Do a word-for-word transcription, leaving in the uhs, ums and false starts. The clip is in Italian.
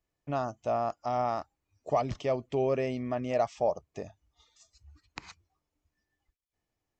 Nata a qualche autore in maniera forte.